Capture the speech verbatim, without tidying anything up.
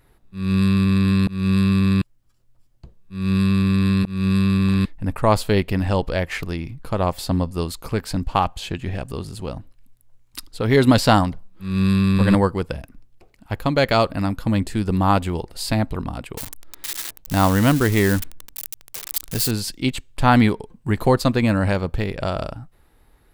And the crossfade can help actually cut off some of those clicks and pops should you have those as well. So here's my sound. We're going to work with that. I come back out and I'm coming to the module, the sampler module. Now remember here, this is each time you record something in or have a pay, uh,